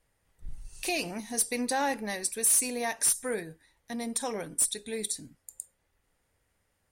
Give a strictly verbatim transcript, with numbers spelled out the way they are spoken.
King has been diagnosed with celiac sprue, an intolerance to gluten.